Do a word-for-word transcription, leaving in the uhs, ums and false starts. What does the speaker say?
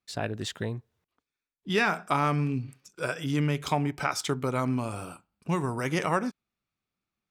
side of the screen? Yeah, um, uh, you may call me pastor, but I'm uh, more of a reggae artist.